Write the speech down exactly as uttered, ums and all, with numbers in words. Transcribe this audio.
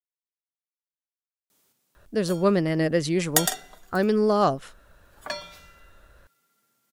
There's a woman in it as usual. I'm in love.